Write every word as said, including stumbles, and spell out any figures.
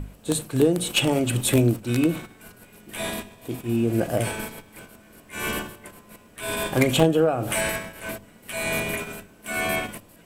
Just learn to change between D, the E and the A. And then change around.